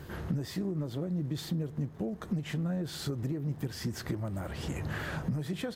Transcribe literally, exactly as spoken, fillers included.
носило название «Бессмертный полк», начиная с древнеперсидской монархии. Но сейчас